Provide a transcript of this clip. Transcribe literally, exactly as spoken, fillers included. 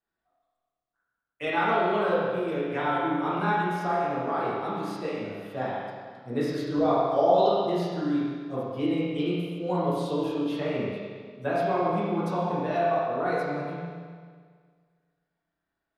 And I don't wanna be a guy who I'm not inciting a riot, I'm just stating a fact, and this is throughout all of history of getting any form of social change. That's why when people were talking bad about the riots, I'm like,